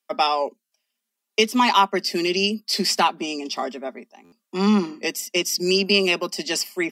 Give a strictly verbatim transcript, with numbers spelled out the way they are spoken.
about, it's my opportunity to stop being in charge of everything. Mm. It's it's me being able to just free